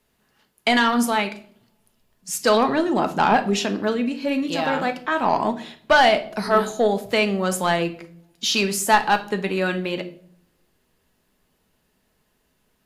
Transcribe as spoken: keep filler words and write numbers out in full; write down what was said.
And I was like, still don't really love that. We shouldn't really be hitting each yeah. other, like, at all. But her yeah. whole thing was, like, she set up the video and made it